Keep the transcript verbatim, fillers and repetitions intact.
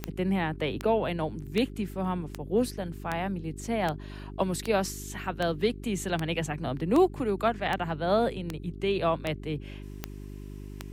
at den her dag i går er enormt vigtig for ham, og for Rusland fejrer militæret, og måske også har været vigtig, selvom han ikke har sagt noget om det nu, kunne det jo godt være, at der har været en idé om, at det